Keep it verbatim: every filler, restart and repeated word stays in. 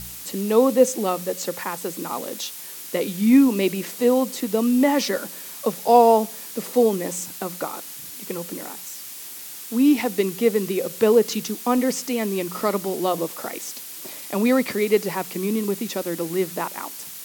to know this love that surpasses knowledge, that you may be filled to the measure of all the fullness of God. You can open your eyes. We have been given the ability to understand the incredible love of Christ, and we were created to have communion with each other to live that out.